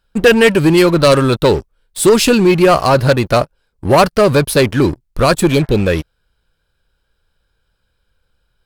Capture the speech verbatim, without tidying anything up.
Internet వినియోగదారులతో social media ఆధారిత వార్తా web సైట్లు ప్రాచుర్యం పొందాయి.